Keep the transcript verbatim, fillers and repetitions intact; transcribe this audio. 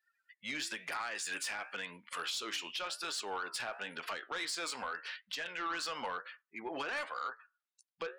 use the guise that it's happening for social justice, or it's happening to fight racism or genderism or whatever. But